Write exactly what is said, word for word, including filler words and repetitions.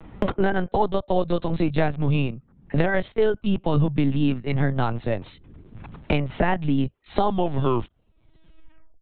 na ng todo-todo tong si Jasmuheen. There are still people who believed in her nonsense. And sadly, some of her